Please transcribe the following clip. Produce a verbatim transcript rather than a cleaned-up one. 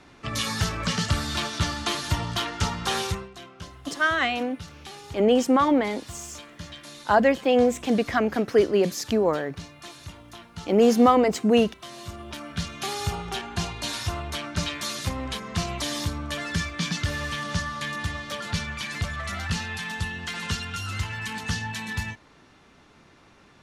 Time, in these moments, other things can become completely obscured. In these moments, we